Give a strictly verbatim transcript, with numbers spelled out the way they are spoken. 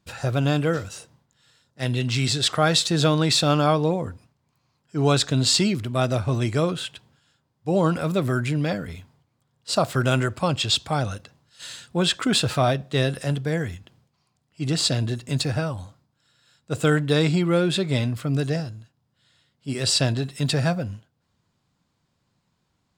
heaven and earth, and in Jesus Christ, his only Son, our Lord, who was conceived by the Holy Ghost, born of the Virgin Mary, suffered under Pontius Pilate, was crucified, dead, and buried. He descended into hell. The third day he rose again from the dead. He ascended into heaven